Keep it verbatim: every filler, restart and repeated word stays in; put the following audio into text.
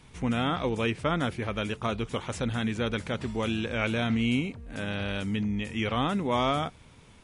ضيفنا أو ضيفانا في هذا اللقاء دكتور حسن هاني زاد الكاتب والإعلامي من إيران، و